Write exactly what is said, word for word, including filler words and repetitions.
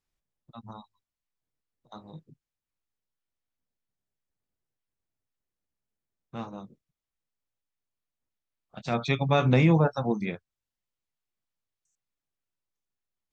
हाँ हाँ हाँ हाँ हाँ हाँ। अच्छा, अक्षय कुमार नहीं होगा ऐसा बोल दिया?